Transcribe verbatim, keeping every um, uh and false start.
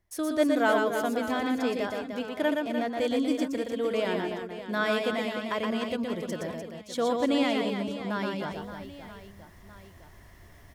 സൂദൻ റാവു സംവിധാനം ചെയ്ത വിക്രം എന്ന തെലുങ്ക് ചിത്രത്തിലൂടെയാണ് നായകനായി അരങ്ങേറ്റം കുറിച്ചത്. ശോഭനയായിരുന്നു നായിക.